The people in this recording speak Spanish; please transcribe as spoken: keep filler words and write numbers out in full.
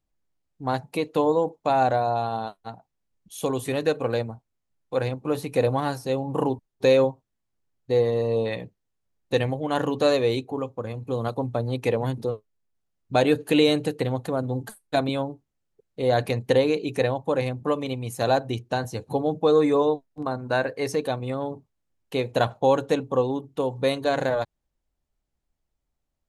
más que todo para soluciones de problemas. Por ejemplo, si queremos hacer un ruteo de, tenemos una ruta de vehículos, por ejemplo, de una compañía y queremos entonces varios clientes, tenemos que mandar un camión eh, a que entregue y queremos, por ejemplo, minimizar las distancias. ¿Cómo puedo yo mandar ese camión que transporte el producto, venga